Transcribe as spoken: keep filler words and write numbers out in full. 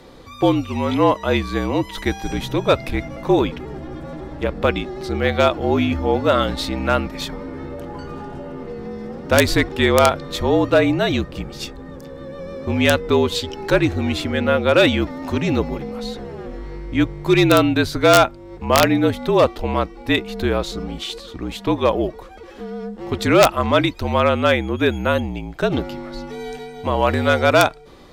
ポン詰めのアイゼンをつけてる人が結構いる。やっぱり爪が多い方が安心なんでしょう。大雪渓は長大な雪道。踏み跡をしっかり踏みしめながらゆっくり登ります。ゆっくりなんですが、周りの人は止まって一休みする人が多く、こちらはあまり止まらないので何人か抜きます。回りながら